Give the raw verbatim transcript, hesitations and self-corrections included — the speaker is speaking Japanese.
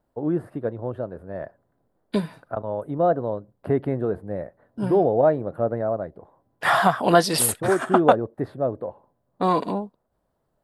ウイスキーか日本酒なんですね。うん。あの、今までの経験上ですね、うどうん。もワインは体に合わないと。同じでで、す。焼酎は寄ってしまうと。うんうん。